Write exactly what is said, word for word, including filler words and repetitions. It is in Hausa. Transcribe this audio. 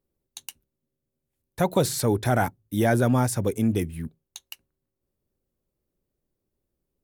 Takwas sau tara ya zama saba'in da biyu.